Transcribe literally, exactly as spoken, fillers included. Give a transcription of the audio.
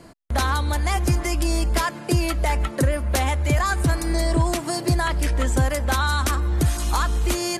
जिंदगी काटी ट्रैक्टर पे तेरा सनरूफ बिना कित सरदा आती